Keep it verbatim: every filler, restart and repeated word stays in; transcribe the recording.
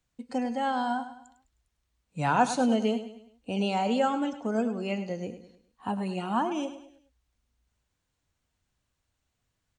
இருக்கிறதா? யார் சொன்னது? என்னை அறியாமல் குரல் உயர்ந்தது. அவ யாரு?